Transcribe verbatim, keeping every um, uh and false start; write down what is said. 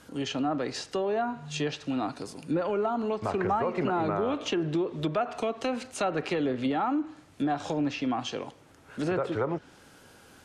ראשונה בהיסטוריה שיש תמונה כזו. מעולם לא צולמה התנהגות של דובת קוטב צד הכלב ים מאחור נשימה שלו.